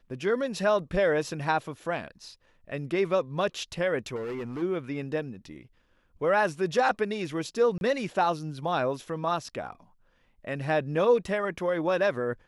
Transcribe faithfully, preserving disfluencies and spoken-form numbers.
The Germans held Paris and half of France, and gave up much territory in lieu of the indemnity, whereas the Japanese were still many thousands miles from Moscow, and had no territory whatever